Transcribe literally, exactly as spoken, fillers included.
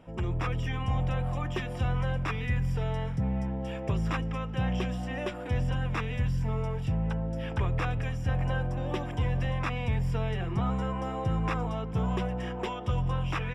Ну почему так хочется напиться, послать подальше всех и зависнуть, пока косяк на кухне дымится. Я мало-мало молодой, буду пожить.